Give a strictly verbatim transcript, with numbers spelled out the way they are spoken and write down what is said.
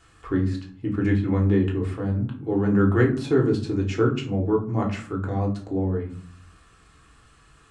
Priest, he predicted one day to a friend, will render great service to the church and will work much for God's glory.